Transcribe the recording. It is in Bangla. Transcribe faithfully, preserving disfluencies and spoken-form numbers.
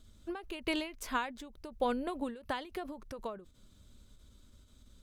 কর্মা কেটলের ছাড়যুক্ত পণ্যগুলো তালিকাভুক্ত করো